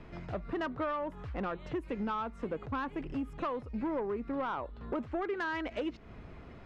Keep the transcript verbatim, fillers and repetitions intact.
of pinup girls and artistic nods to the classic East Coast brewery throughout. With forty-nine H